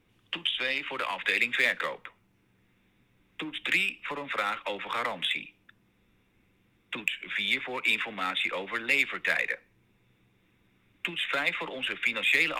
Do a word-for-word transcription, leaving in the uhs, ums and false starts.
Toets twee voor de afdeling verkoop. Toets drie voor een vraag over garantie. Toets vier voor informatie over levertijden. Toets vijf voor onze financiële